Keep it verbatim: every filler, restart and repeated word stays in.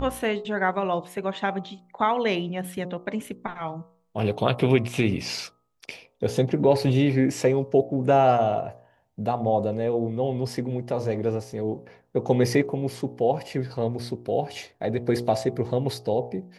você jogava LoL, você gostava de qual lane, assim, a tua principal? Olha, como é que eu vou dizer isso? Eu sempre gosto de sair um pouco da, da moda, né? Eu não, não sigo muitas regras assim. Eu, eu comecei como suporte, ramo suporte, aí depois passei pro ramos top.